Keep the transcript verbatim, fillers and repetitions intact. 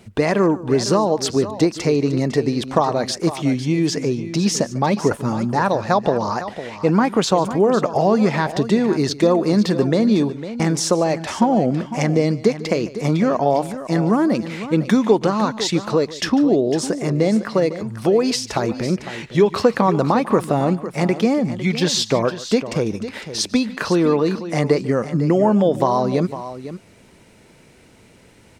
better results with dictating into these products if you use a decent microphone. That'll help a lot. In Microsoft Word, all you have to do is go into the menu and select Home and then Dictate, and you're off and running. In Google Docs, you click Tools and then click Voice Typing. You'll click on the microphone, and again, you just start dictating. Speak clearly and at your normal volume.